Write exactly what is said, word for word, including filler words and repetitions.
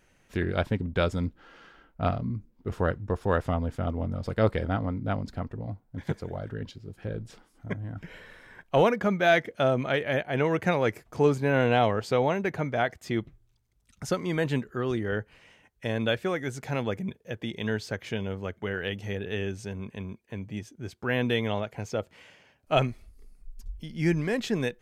through, I think, a dozen um, before I, before I finally found one that was like, okay, that one, that one's comfortable and fits a wide ranges of heads. Uh, yeah. I want to come back. Um, I, I, I know we're kind of like closing in on an hour, so I wanted to come back to something you mentioned earlier. And I feel like this is kind of like an, at the intersection of like where Egghead is and, and, and these, this branding and all that kind of stuff. Um, you had mentioned that